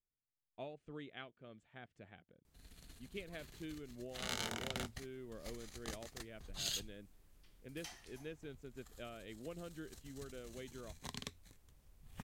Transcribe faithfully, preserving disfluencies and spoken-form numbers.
all three outcomes have to happen. You can't have two and one, or one and two, or oh and three. All three have to happen. And in this in this instance, if uh, a one hundred, if you were to wager a